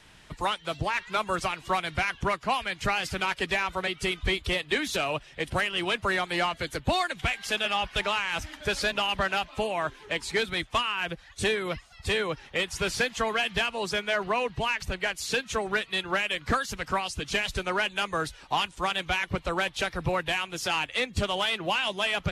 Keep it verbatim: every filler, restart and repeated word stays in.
Front, the black numbers on front and back. Brooke Coleman tries to knock it down from eighteen feet, can't do so. It's Braylee Winfrey on the offensive board and banks it off the glass to send Auburn up four, excuse me, five, two, two. It's the Central Red Devils in their road blacks. They've got Central written in red and cursive across the chest, and the red numbers on front and back with the red checkerboard down the side. Into the lane, wild layup.